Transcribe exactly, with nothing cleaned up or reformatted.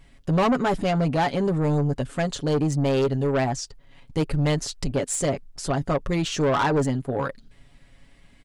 The moment my family got in the room with the French lady's maid and the rest, they commenced to get sick, so I felt pretty sure I was in for it.